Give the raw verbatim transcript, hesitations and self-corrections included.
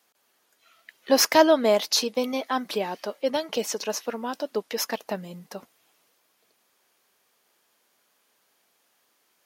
Lo scalo merci venne ampliato ed anch'esso trasformato a doppio scartamento.